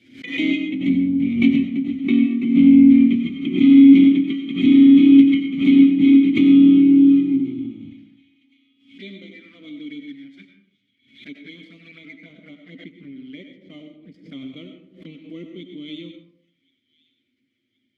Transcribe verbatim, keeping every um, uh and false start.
Bienvenidos a Valdoria Opiniones. Estoy usando una guitarra Epiphone L E D South estándar con cuerpo y cuello